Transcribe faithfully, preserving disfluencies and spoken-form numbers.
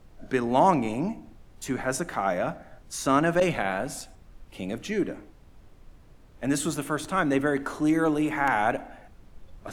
belonging to Hezekiah, son of Ahaz, king of Judah. And this was the first time they very clearly had a